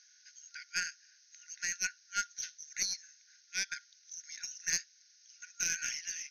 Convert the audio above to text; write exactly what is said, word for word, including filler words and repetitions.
แต่ว่ารู้ไหมว่ากูได้ยินว่าแบบกูมีลูกนะน้ำตาไหลเลย